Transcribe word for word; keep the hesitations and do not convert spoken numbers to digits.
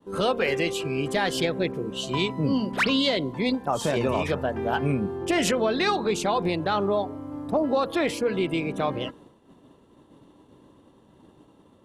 河北的曲艺家协会主席，嗯，崔彦军写的一个本子，嗯，这是我六个小品当中通过最顺利的一个小品。